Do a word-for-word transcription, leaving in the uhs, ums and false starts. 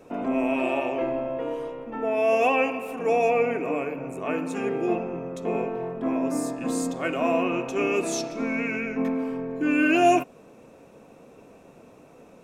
Mein Fräulein, seien Sie munter, das ist ein altes Stück. Hier